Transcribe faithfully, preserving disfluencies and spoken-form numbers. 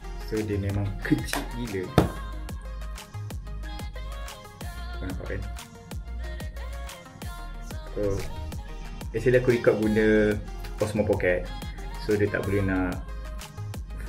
So dia memang kecil gila. Nampak kan? So actually aku record guna Osmo Pocket. So dia tak boleh nak